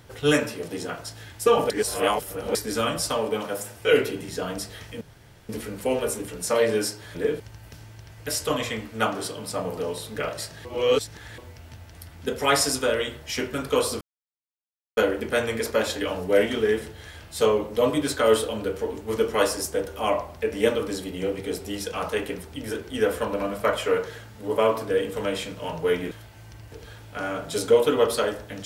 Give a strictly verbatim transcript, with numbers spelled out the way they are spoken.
plenty of designs. Some of them are designs, some of them have thirty designs in different formats, different sizes. Astonishing numbers on some of those guys. The prices vary, shipment costs vary, depending especially on where you live. So don't be discouraged on the with the prices that are at the end of this video, because these are taken either from the manufacturer without the information on where you live. Uh, just go to the website and